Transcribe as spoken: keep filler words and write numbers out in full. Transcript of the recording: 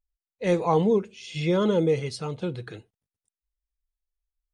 Ev amûr, jiyana me hêsantir dikin.